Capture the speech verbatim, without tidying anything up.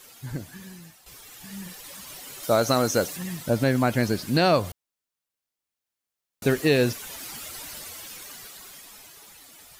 So that's not what it says. That's maybe my translation. No. There is.